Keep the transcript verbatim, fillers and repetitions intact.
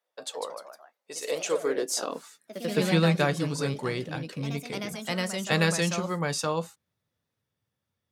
a tour. His introverted self. The feeling, the feeling that he wasn't great at communicating. And as, and as, an, and as an introvert myself,